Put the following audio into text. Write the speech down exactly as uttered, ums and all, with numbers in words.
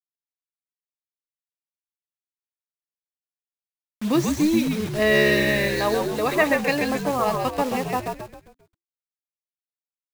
بُصّي، آآ لو لو إحنا بنتكلم مثلًا على الفترة اللي هي بتاعة